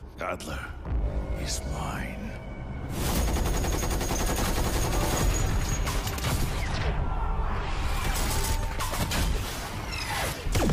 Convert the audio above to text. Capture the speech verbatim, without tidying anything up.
Adler is mine.